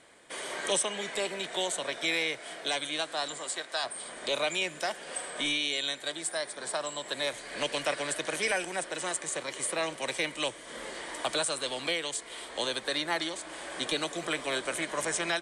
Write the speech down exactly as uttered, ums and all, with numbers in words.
o son muy técnicos o requiere la habilidad para el uso de cierta herramienta, y en la entrevista expresaron no tener, no contar con este perfil. Algunas personas que se registraron, por ejemplo, a plazas de bomberos o de veterinarios y que no cumplen con el perfil profesional,